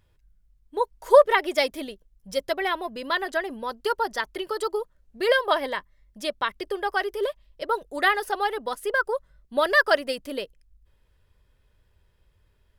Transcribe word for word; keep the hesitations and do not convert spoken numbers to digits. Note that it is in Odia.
ମୁଁ ଖୁବ୍ ରାଗିଯାଇଥିଲି, ଯେତେବେଳେ ଆମ ବିମାନ ଜଣେ ମଦ୍ୟପ ଯାତ୍ରୀଙ୍କ ଯୋଗୁଁ ବିଳମ୍ବ ହେଲା, ଯିଏ ପାଟିତୁଣ୍ଡ କରିଥିଲେ ଏବଂ ଉଡ଼ାଣ ସମୟରେ ବସିବାକୁ ମନା କରିଦେଇଥିଲେ।